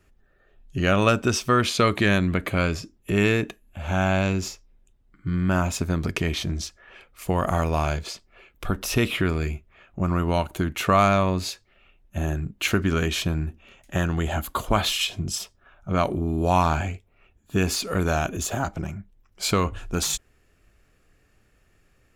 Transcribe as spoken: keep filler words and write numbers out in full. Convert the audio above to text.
You got to let this verse soak in because it has massive implications for our lives, particularly when we walk through trials and tribulation and we have questions about why this or that is happening. So the